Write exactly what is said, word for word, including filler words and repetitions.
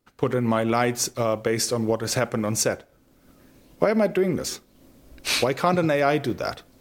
put in my lights uh, based on what has happened on set. Why am I doing this? Why can't an A I do that?